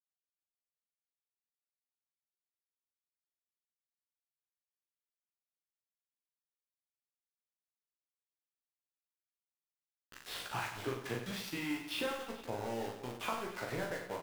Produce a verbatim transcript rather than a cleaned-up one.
아, 이거 대수 씨 취향부터 좀 파악을 잘 해야 될 것